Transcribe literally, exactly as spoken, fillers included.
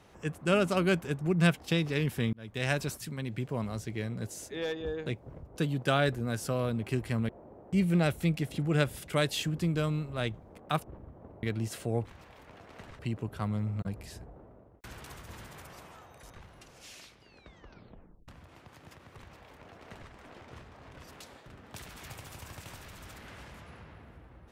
It, no, it's all good. It wouldn't have changed anything. Like, they had just too many people on us again. It's yeah, yeah, yeah. Like, after you died and I saw in the kill cam, like, even I think if you would have tried shooting them, like, after like, at least four people coming, like...